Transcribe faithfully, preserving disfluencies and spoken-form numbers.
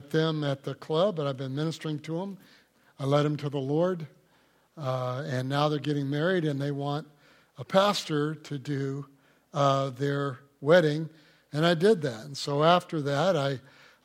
them at the club, and I've been ministering to them. I led them to the Lord, uh, and now they're getting married, and they want a pastor to do uh, their wedding, and I did that. And so after that, I